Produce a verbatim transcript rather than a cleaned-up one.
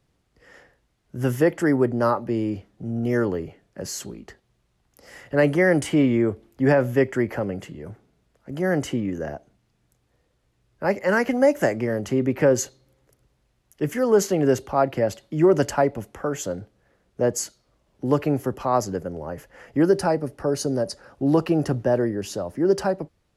the victory would not be nearly as sweet. And I guarantee you, you have victory coming to you. I guarantee you that. I, and I can make that guarantee because if you're listening to this podcast, you're the type of person that's looking for positive in life. You're the type of person that's looking to better yourself. You're the type of